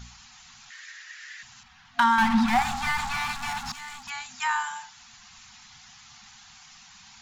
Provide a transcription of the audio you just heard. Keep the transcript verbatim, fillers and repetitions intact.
Uh, yeah, yeah, yeah, yeah, yeah, yeah, yeah.